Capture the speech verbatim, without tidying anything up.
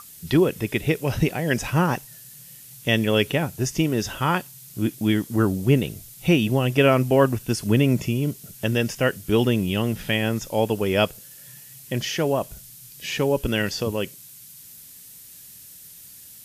do it. They could hit while the iron's hot. And you're like, yeah, this team is hot. We, we're, we're winning. Hey, you want to get on board with this winning team and then start building young fans all the way up and show up. Show up in there. So, like,